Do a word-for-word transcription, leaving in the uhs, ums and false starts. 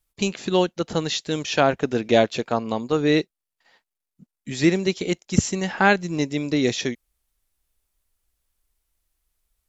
Pink Floyd'la tanıştığım şarkıdır gerçek anlamda ve üzerimdeki etkisini her dinlediğimde yaşa